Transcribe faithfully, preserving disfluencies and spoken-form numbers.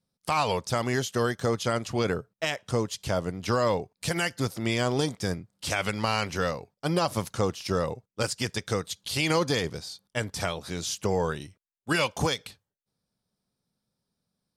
Follow Tell Me Your Story Coach on Twitter at Coach Kevin Dro. Connect with me on LinkedIn, Kevin Mondro. Enough of Coach Dro. Let's get to Coach Keno Davis and tell his story. Real quick.